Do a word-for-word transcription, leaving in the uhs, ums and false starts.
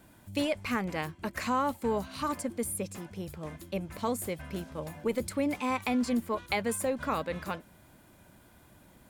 Fiat Panda, a car for heart-of-the-city people, impulsive people, with a twin-air engine for ever-so carbon con...